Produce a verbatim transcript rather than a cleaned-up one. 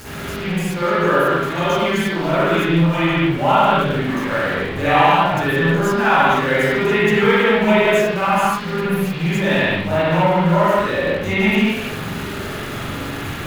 Third, most celebrities in the way you want them to be portrayed. They all have different personality traits, but they do it in a way that's not super confusing, like Norman North did. Did he?